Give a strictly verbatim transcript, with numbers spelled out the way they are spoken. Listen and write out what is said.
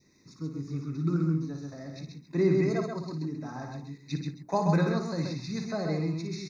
cinquenta e cinco de dois mil e dezessete, prever a possibilidade de cobranças diferentes